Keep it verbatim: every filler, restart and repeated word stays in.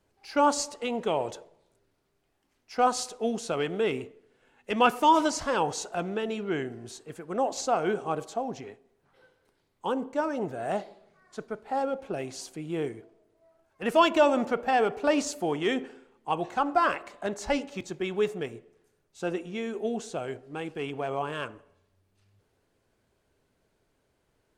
Trust in God. Trust also in me. In my Father's house are many rooms. If it were not so, I'd have told you. I'm going there to prepare a place for you. And if I go and prepare a place for you, I will come back and take you to be with me, so that you also may be where I am.